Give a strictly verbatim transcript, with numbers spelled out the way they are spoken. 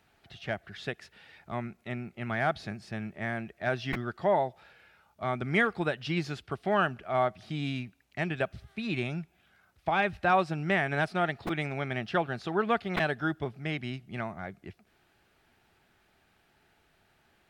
to chapter six um, in, in my absence. And, and as you recall, uh, the miracle that Jesus performed, uh, he ended up feeding five thousand men, and that's not including the women and children. So we're looking at a group of maybe, you know, I, if